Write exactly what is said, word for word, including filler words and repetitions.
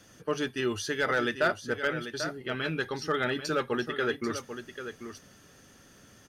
positiu sigui realitat depèn específicament de com s'organitzi la política de clúster.